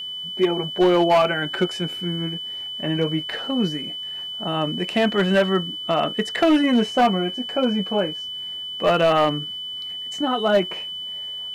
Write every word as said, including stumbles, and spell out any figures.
be able to boil water and cook some food, and it'll be cozy. Um, the camper's never, uh, it's cozy in the summer, it's a cozy place, but um, it's not like